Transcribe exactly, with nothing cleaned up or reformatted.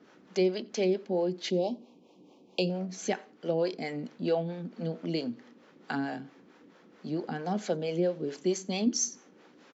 David Tay Poey Cher, Eng Siak Loy, and Yong Nyuk Lin. Uh, you are not familiar with these names?